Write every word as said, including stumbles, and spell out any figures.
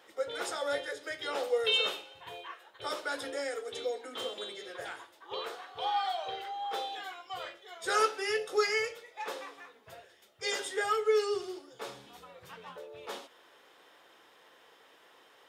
But that's all right. Just make your own words up. Talk about your dad and what you gonna do to him when he get to die. Jump in quick. It's your rule.